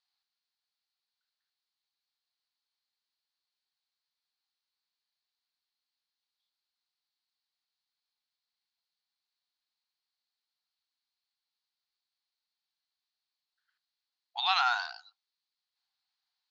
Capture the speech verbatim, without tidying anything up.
والله أنا